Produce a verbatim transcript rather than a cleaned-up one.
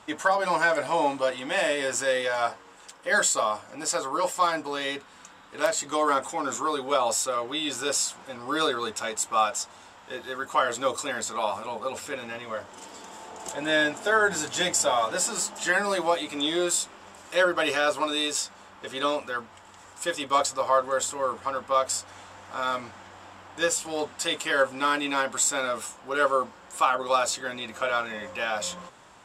you probably don't have at home, but you may, is a uh, air saw. And this has a real fine blade. It'll actually go around corners really well, so we use this in really, really tight spots. It, it requires no clearance at all. It'll, it'll fit in anywhere. And then third is a jigsaw. This is generally what you can use. Everybody has one of these. If you don't, they're fifty bucks at the hardware store, or one hundred bucks. Um, this will take care of ninety-nine percent of whatever fiberglass you're going to need to cut out in your dash.